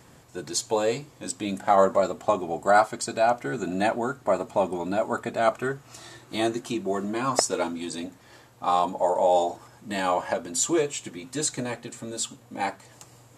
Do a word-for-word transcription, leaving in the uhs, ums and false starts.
The display is being powered by the pluggable graphics adapter, the network by the pluggable network adapter, and the keyboard and mouse that I'm using um, are all now have been switched to be disconnected from this Mac